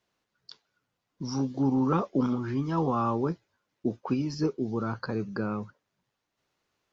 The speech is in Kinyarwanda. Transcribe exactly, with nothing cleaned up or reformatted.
vugurura umujinya wawe ukwize uburakari bwawe